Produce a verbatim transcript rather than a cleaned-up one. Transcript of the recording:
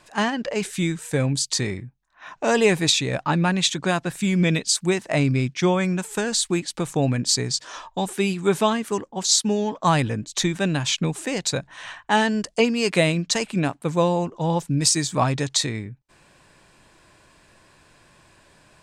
and a few films too. Earlier this year, I managed to grab a few minutes with Amy during the first week's performances of the revival of Small Island to the National Theatre, and Amy again taking up the role of Missus Ryder too.